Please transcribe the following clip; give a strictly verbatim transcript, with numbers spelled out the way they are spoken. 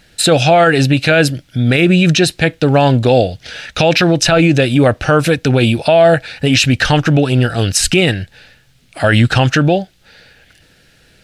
so hard is because maybe you've just picked the wrong goal. Culture will tell you that you are perfect the way you are, that you should be comfortable in your own skin. Are you comfortable?